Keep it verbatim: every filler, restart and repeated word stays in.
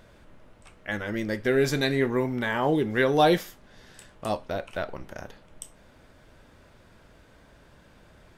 And I mean, like, there isn't any room now in real life. Oh, that, that went bad.